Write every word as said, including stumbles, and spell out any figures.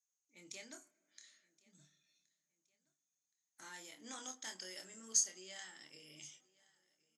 ¿Entiendo? Ah, ya. No, no tanto. A mí me gustaría, eh,